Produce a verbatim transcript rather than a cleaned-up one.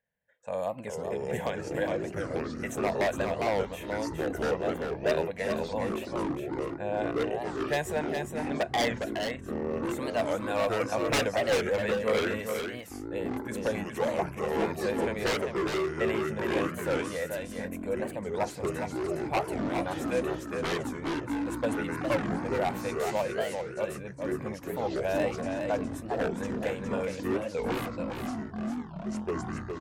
So I'm guessing people behind three hundred. It's not like them at launch. It's more like they're up against launch. Uh, Pencil Pencil number eight. Something that I know I would have kind of really enjoyed this. This play is back and forth, so it's going to be an easy event. So yeah, it's really good. That's going to be Blasphemous Part two remastered. I suppose these the graphics, like obviously they're coming to four K, like some whole new game mode and stuff.